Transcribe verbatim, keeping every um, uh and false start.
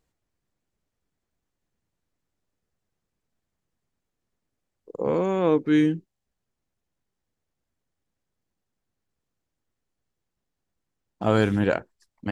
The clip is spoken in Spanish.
Papi. A ver, mira.